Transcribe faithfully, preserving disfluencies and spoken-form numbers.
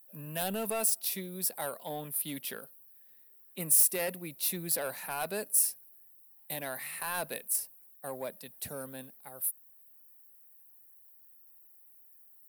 None of us choose our own future. Instead, we choose our habits, and our habits are what determine our future.